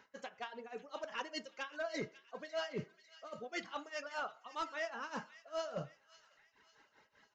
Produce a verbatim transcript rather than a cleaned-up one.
จะจัดการยังไงคุณเอาปัญหานี้ไปจัดการเลยเอาไปเลยเออผมไม่ทำเองแล้วเอามาไปฮะเออ